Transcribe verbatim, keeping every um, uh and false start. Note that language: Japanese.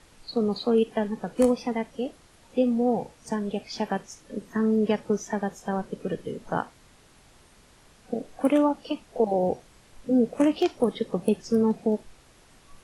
その、そういったなんか描写だけでも残虐さが、残虐さが伝わってくるというか、これは結構、うん、これ結構ちょっと別の方